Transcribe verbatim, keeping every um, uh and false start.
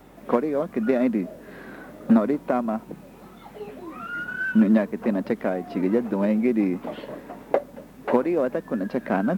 Korea kedai dia. Nak di tama. Nunya kita nak cakap cikgu jadu yang gede. Korea tak kena cakap nak